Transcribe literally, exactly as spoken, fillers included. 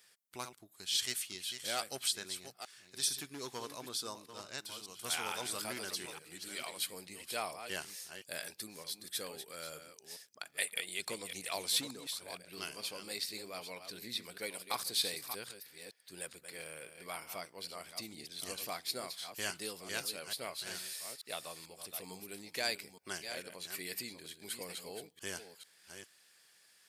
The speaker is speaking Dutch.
plakboeken, schriftjes, ja, opstellingen. Het is natuurlijk nu ook wel wat anders dan... Uh, het, is, het was wel wat anders dan nu natuurlijk. Nu doe je alles gewoon digitaal. Ja. Uh, en toen was het natuurlijk zo... Uh, maar, en, je kon nog niet alles zien nog. Ik bedoel, nee. Er was wel de meeste dingen waren wel op televisie. Maar ik weet nog, achtenzeventig... Toen heb ik... Uh, er waren vaak, was in Argentinië, dus het was vaak 's nachts. Ja. Een deel van de wedstrijd was 's nachts. Ja. ja, dan mocht ik van mijn moeder niet kijken. Nee. Ja, dan was ik veertien, dus ik moest gewoon naar school. Ja.